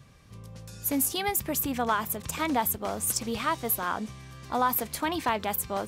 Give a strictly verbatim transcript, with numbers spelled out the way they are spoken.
Since humans perceive a loss of ten decibels to be half as loud, a loss of twenty-five decibels